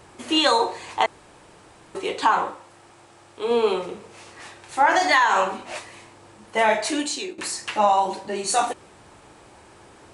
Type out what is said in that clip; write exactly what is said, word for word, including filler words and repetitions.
Feel with your tongue. Mmm. Further down, there are two tubes called the esophagus.